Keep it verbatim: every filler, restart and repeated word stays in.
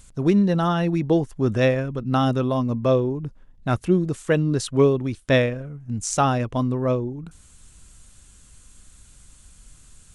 The wind and I, we both were there, but neither long abode. Now through the friendless world we fare, and sigh upon the road.